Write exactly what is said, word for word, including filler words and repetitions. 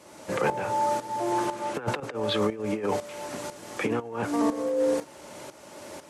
Brenda. And I thought that was a real you. But you know what?